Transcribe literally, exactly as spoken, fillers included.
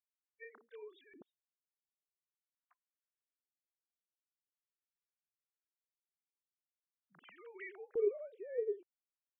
Entonces, yo vivo por la calle.